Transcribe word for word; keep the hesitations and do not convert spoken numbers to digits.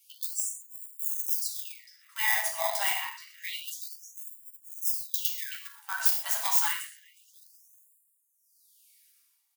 Whereas multi-actin creams are visible signs of